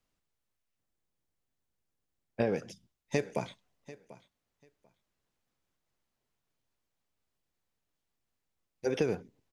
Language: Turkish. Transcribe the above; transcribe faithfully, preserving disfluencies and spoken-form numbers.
Evet. Hep var. Tabii tabii.